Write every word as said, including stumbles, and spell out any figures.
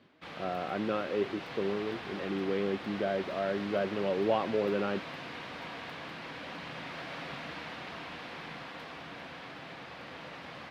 Uh, I'm not a historian in any way like you guys are. You guys know a lot more than I do.